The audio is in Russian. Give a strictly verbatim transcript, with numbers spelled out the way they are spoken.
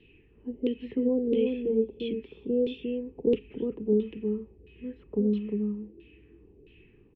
Авиационная семьдесят семь, корпус два, Москва.